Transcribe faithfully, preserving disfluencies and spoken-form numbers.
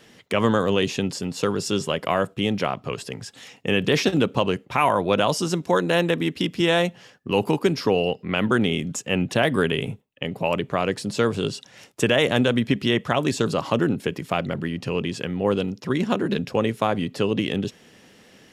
government relations, and services like R F P and job postings. In addition to public power, what else is important to N W P P A? Local control, member needs, integrity, and quality products and services. Today, N W P P A proudly serves one hundred fifty-five member utilities and more than three hundred twenty-five utility industry